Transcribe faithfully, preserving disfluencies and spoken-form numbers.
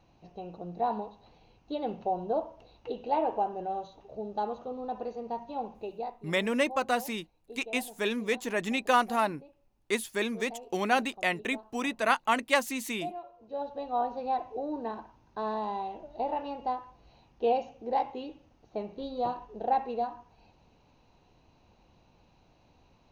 que encontramos tienen fondo y claro cuando nos juntamos con una presentación que ya ਮੈਨੂੰ ਨਹੀਂ ਪਤਾ ਸੀ ਕਿ ਇਸ ਫਿਲਮ ਵਿੱਚ ਰਜਨੀਕਾਂਤ ਹਨ। ਇਸ ਫਿਲਮ ਵਿੱਚ ਉਹਨਾਂ ਦੀ ਐਂਟਰੀ ਪੂਰੀ ਤਰ੍ਹਾਂ ਅਣਕਿਆਸੀ ਸੀ। Yo os vengo a enseñar una uh, herramienta que es gratis, sencilla, rápida